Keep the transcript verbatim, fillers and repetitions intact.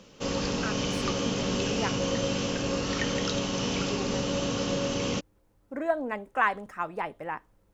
อ่านหนังสือพิมพ์นี้หรือยังเรื่องนั้นกลายเป็นข่าวใหญ่ไปละ